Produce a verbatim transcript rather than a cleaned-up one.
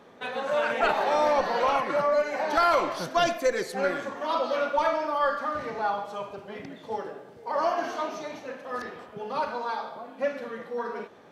Oh, baloney. Joe, speak to this man. There's a problem. Why won't our attorney allow himself to be recorded? Our own association attorney will not allow him to record him.